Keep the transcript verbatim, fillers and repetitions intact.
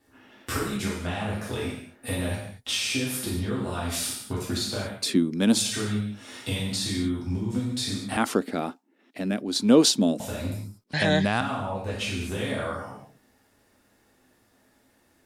pretty dramatically in a shift in your life with respect to ministry, into moving to Africa, and that was no small thing. Uh-huh. And now that you're there,